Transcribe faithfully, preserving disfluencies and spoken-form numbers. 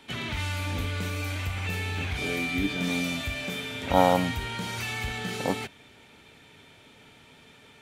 Username. Um,